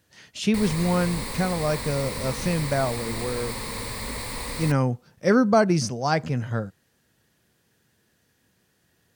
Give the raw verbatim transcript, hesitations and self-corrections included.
She was one kind of like a, a Finn Balor where, you know, everybody's liking her.